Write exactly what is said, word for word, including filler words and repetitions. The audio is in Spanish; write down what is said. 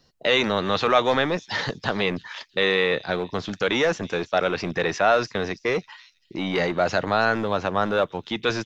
Ey, no, no solo hago memes, también eh, hago consultorías, entonces para los interesados, que no sé qué, y ahí vas armando, vas armando de a poquito.